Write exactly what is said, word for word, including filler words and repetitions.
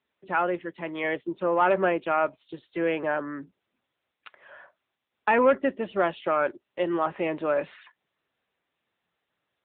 hospitality for ten years. And so a lot of my jobs just doing, um, I worked at this restaurant in Los Angeles